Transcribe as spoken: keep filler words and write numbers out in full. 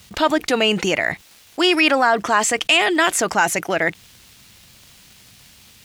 Public Domain Theater. We read aloud classic and not-so-classic literature.